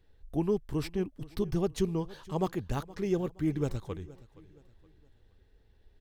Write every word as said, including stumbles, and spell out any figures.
কোনও প্রশ্নের উত্তর দেওয়ার জন্য আমাকে ডাকলেই আমার পেট ব্যথা করে।